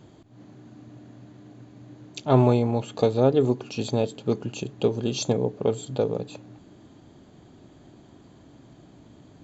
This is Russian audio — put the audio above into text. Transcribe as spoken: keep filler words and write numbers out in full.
А мы ему сказали выключить, значит выключить, то в личный вопрос задавать.